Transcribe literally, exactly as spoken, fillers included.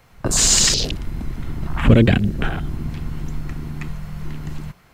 for a gun.